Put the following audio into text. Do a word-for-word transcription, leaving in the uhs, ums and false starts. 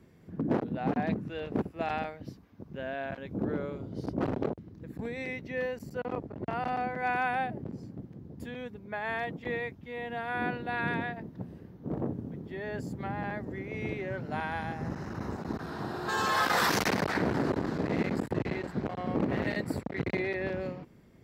like the flowers that it grows. If we just open our eyes to the magic in our life, we just might realize what makes these moments real.